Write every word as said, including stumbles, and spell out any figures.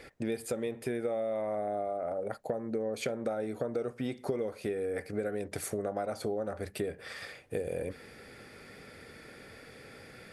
diversamente da, da quando ci andai quando ero piccolo, che, che veramente fu una maratona perché eh,